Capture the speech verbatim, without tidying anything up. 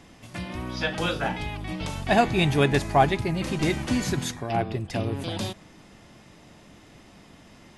Simple as that. I hope you enjoyed this project, and if you did, please subscribe and tell a friend.